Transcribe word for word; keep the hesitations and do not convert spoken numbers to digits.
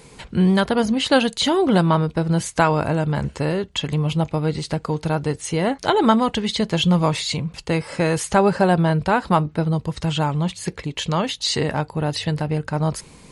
Natomiast myślę, że ciągle mamy pewne stałe elementy, czyli można powiedzieć taką tradycję, ale mamy oczywiście też nowości. W tych stałych elementach mamy pewną powtarzalność, cykliczność. Akurat Święta Wielkanoc